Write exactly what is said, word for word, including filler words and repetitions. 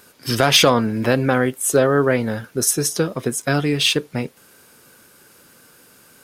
Vachon then married Sarah Rayner, the sister of his earlier shipmate.